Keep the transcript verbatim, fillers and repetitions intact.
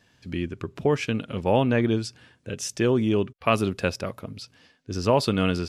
to be the proportion of all negatives that still yield positive test outcomes. This is also known as a